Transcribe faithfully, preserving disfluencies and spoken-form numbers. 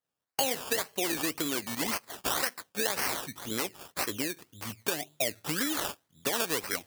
Offert pour les automobilistes, chaque place supprimée, c'est donc du temps en plus dans la voiture.